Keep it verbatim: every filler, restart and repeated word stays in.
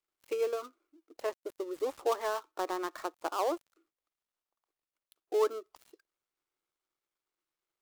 empfehle, teste es sowieso vorher bei deiner Katze aus und